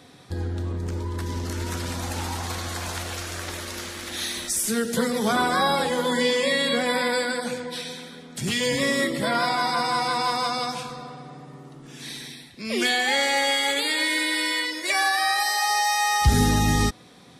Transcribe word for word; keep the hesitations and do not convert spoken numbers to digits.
슬픈 화요일에 비가 내리면